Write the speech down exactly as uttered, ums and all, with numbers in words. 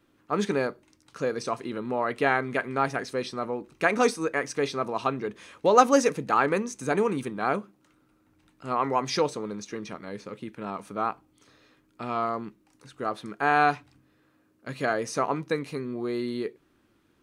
I'm just going to clear this off even more. Again, getting nice excavation level. Getting close to the excavation level one hundred. What level is it for diamonds? Does anyone even know? Uh, I'm, well, I'm sure someone in the stream chat knows, so I'll keep an eye out for that. Um, let's grab some air. Okay, so I'm thinking we